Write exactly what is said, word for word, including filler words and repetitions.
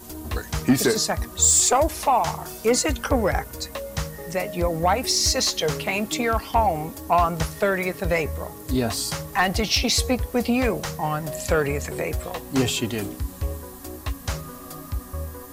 He Just said, a second. So far, is it correct that your wife's sister came to your home on the thirtieth of April? Yes. And did she speak with you on the thirtieth of April? Yes, she did.